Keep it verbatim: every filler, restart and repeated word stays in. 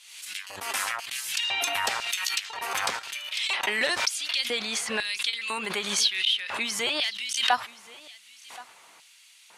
Le psychédélisme, quel mot délicieux, usé et abusé par